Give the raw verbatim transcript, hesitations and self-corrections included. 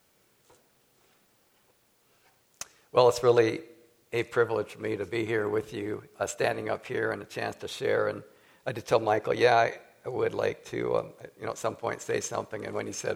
Well, it's really a privilege for me to be here with you, uh, standing up here and a chance to share. And I did tell Michael, yeah, I, I would like to, um, you know, at some point say something. And when he said,